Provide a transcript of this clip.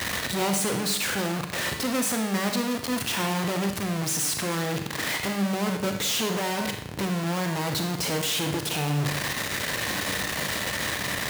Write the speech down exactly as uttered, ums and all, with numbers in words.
Yes, it was true. To this imaginative child, everything was a story, and the more books she read, the more imaginative she became.